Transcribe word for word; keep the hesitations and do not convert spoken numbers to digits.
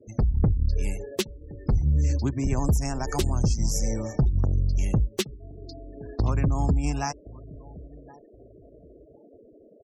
Yeah. We be on ten like I'm one shit zero. Yeah. Holding on me like